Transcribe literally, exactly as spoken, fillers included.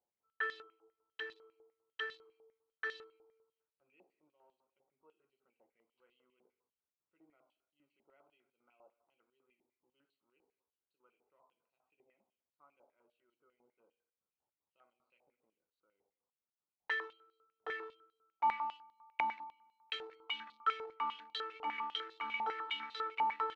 And this involves a completely different technique where you would pretty much use the gravity of the mallet and a really loose grip to let it drop and catch it again, kind of as you were doing with the thumb and second finger. So